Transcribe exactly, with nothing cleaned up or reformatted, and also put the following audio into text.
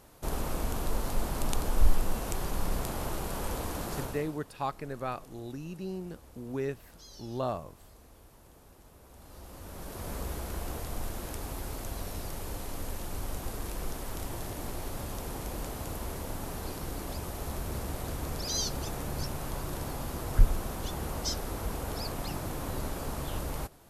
Today we're talking about leading with love.